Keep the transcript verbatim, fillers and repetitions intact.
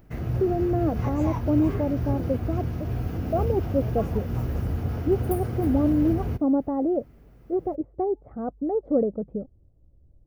जीवनमा बालक पनि परिकारको स्वाद एकदम उत्कृष्ट थियो। यो स्वादको मनमोहक समताले एउटा स्थायी छाप नै छोडेको थियो।